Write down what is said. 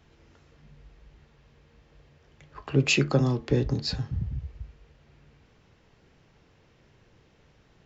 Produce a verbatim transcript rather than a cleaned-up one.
включи канал пятница